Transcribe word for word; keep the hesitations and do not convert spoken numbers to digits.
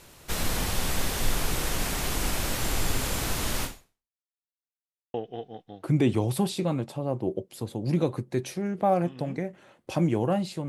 어, 어, 어, 어. 근데 여섯 시간을 찾아도 없어서 우리가 그때 출발했던 음, 게 밤 열한 시였나?